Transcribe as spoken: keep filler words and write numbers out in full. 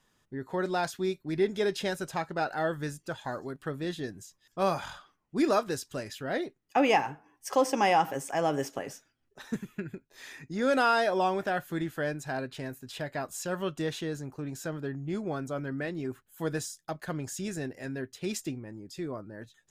We recorded last week. We didn't get a chance to talk about our visit to Heartwood Provisions. Oh, we love this place, right? Oh, yeah. It's close to my office. I love this place. You and I, along with our foodie friends, had a chance to check out several dishes, including some of their new ones on their menu for this upcoming season, and their tasting menu, too, on there.